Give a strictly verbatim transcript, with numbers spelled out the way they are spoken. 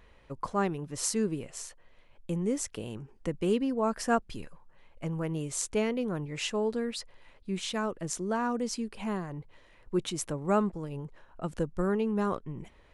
climbing Vesuvius. In this game, the baby walks up you, and when he is standing on your shoulders, you shout as loud as you can, which is the rumbling of the burning mountain.